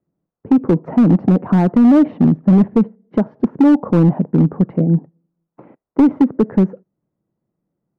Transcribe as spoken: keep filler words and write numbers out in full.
People tend to make higher donations than if just a small coin had been put in. This is because